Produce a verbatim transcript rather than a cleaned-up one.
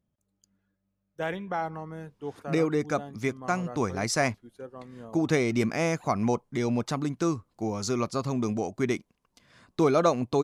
đều đề cập việc tăng tuổi lái xe. Cụ thể, điểm E khoản một điều một trăm lẻ bốn của Dự luật Giao thông Đường bộ quy định, tuổi lao động tối